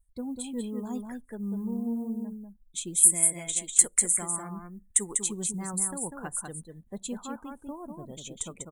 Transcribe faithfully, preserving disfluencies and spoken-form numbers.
Don't, Don't you like, like the moon? She said as she took his arm, to which she was now so accustomed that she hardly thought of it as she took it.